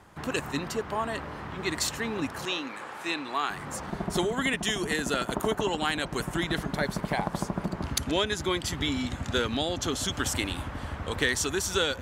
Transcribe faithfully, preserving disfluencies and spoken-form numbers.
Put a thin tip on it, you can get extremely clean, thin lines. So what we're gonna do is a, a quick little lineup with three different types of caps. One is going to be the Molotow Super Skinny. Okay, so this is a